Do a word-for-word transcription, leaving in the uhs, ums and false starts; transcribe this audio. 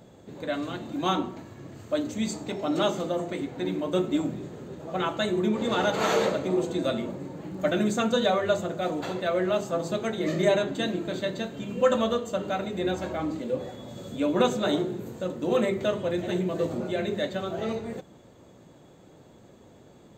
शेतकऱ्यांना किमान पंचवीस ते पन्नास हजार रुपये हेक्टरी मदत देऊ, पण आता एवढी मोठी महाराष्ट्रामध्ये अतिवृष्टी झाली. फडणवीसांचं ज्यावेळेला सरकार होतं त्यावेळेला सरसकट एन डी आर एफच्या निकषाच्या तीनपट मदत सरकारने देण्याचं काम केलं. एवढंच नाही तर दोन हेक्टरपर्यंत ही मदत होती आणि त्याच्यानंतर